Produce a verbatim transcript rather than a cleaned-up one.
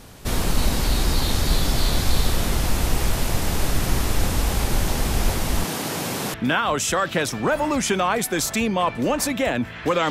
Now Shark has revolutionized the steam mop once again with our